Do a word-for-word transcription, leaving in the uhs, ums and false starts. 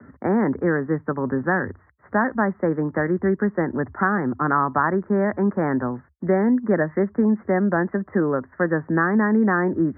and irresistible desserts. Start by saving thirty-three percent with Prime on all body care and candles. Then get a fifteen stem bunch of tulips for just nine ninety-nine each